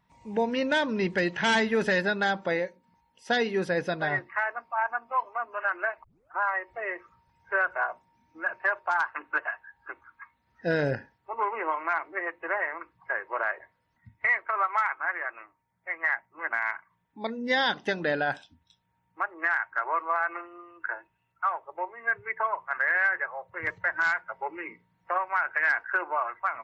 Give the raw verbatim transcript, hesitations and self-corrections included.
บ่มีน้ำนี่ไปทายอยู่ไสซะนะไปใส่อยู่ไสซะนะทายน้ำปลาน้ำดงน้ำนั่นแหละทายไปเสื้อกับและแทบปลาเออมันบ่มีห้องน้ำได้เฮ็ดจะได้มันใช้บ่ได้แห้งทรมานนะเดี๋ยวนึงแห้งยากมื้อหน้ามันยากจังได๋ล่ะมันยากก็ว่าว่านึงก็เอ้าก็บ่มีเงินมีทองอันแหละอยากออกไปเฮ็ดไปหาก็บ่มีต่อมาก็ยากคือว่าฟัง